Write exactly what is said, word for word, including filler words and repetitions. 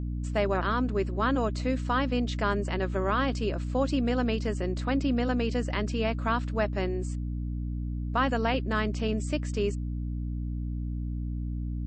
They were armed with one or two five-inch guns and a variety of forty millimeter and twenty millimeter anti-aircraft weapons. By the late nineteen sixties,